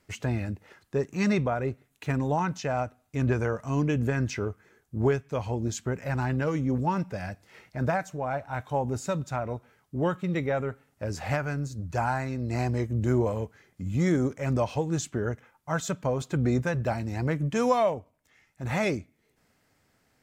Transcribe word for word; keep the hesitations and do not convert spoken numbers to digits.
understand that anybody can launch out into their own adventure with the Holy Spirit, and I know you want that, and that's why I call the subtitle, Working Together as Heaven's Dynamic Duo. You and the Holy Spirit are supposed to be the dynamic duo. And hey,